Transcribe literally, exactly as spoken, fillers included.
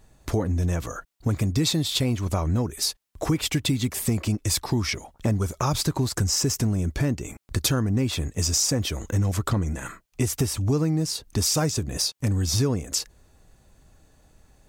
important than ever. When conditions change without notice, quick strategic thinking is crucial. And with obstacles consistently impending, determination is essential in overcoming them. It's this willingness, decisiveness, and resilience